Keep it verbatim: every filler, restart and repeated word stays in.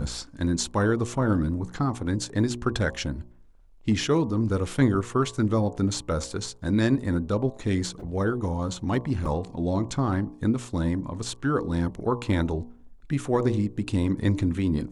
and inspire the fireman with confidence in his protection. He showed them that a finger first enveloped in asbestos and then in a double case of wire gauze might be held a long time in the flame of a spirit lamp or candle before the heat became inconvenient.